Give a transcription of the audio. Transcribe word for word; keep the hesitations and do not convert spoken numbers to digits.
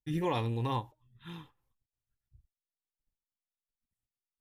이걸 아는구나.